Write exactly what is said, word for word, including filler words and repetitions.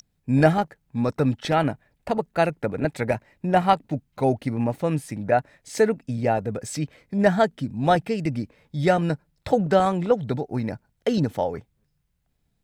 ꯅꯍꯥꯛ ꯃꯇꯝꯆꯥꯅ ꯊꯕꯛ ꯀꯥꯔꯛꯇꯕ ꯅꯠꯇ꯭ꯔꯒ ꯅꯍꯥꯛꯄꯨ ꯀꯧꯈꯤꯕ ꯃꯐꯝꯁꯤꯡꯗ ꯁꯔꯨꯛ ꯌꯥꯗꯕ ꯑꯁꯤ ꯅꯍꯥꯛꯀꯤ ꯃꯥꯏꯀꯩꯗꯒꯤ ꯌꯥꯝꯅ ꯊꯧꯗꯥꯡ ꯂꯧꯗꯕ ꯑꯣꯏꯅ ꯑꯩꯅ ꯐꯥꯎꯏ꯫